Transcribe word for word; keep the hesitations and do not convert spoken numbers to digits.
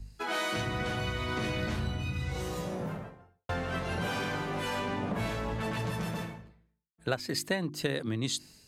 L'assistente ministro